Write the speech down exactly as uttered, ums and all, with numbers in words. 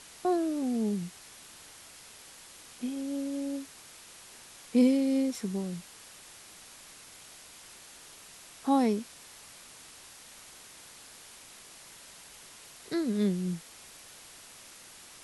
うーん。へえ。へえ、すごい。はい。うんうんうん。